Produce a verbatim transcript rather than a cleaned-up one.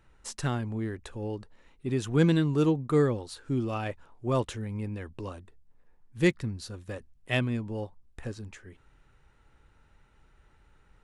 This time, we are told, it is women and little girls who lie weltering in their blood, victims of that amiable peasantry.